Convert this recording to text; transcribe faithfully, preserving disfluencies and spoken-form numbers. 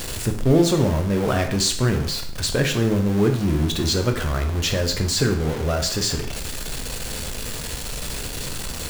If the poles are long, they will act as springs, especially when the wood used is of a kind which has considerable elasticity.